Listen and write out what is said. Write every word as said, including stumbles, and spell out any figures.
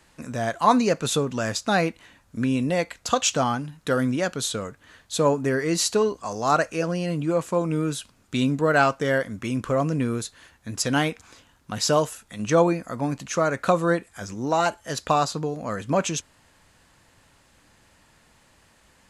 that on the episode last night, me and Nick touched on during the episode. So there is still a lot of alien and U F O news being brought out there and being put on the news. And tonight, myself and Joey are going to try to cover it as lot as possible, or as much as